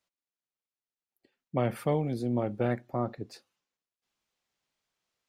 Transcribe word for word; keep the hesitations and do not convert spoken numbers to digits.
My phone is in my back pocket.